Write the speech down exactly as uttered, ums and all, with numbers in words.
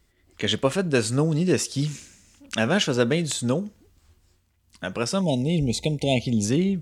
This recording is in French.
que j'ai pas fait de snow ni de ski. Avant, je faisais bien du snow. Après ça, à un moment donné, je me suis comme tranquillisé.